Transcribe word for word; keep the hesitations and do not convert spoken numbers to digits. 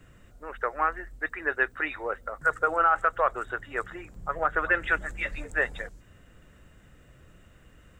Nu știu, acum am zis, depinde de frigul ăsta. Săptămâna asta toată o să fie frig. Acum să vedem ce o să fie din zece.